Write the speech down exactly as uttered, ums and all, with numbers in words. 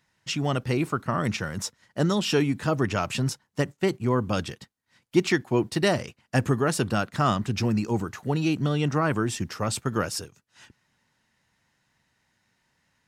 you want to pay for car insurance, and they'll show you coverage options that fit your budget. Get your quote today at Progressive dot com to join the over twenty-eight million drivers who trust Progressive.